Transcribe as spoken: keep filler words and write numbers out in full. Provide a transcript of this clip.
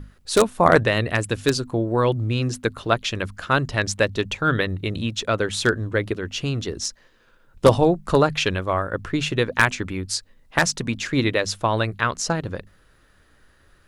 So far then as the physical world means the collection of contents that determine in each other certain regular changes, the whole collection of our appreciative attributes has to be treated as falling outside of it.